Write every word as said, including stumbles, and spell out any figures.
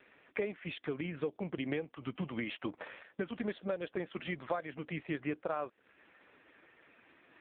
Quem fiscaliza o cumprimento de tudo isto? Nas últimas semanas têm surgido várias notícias de atraso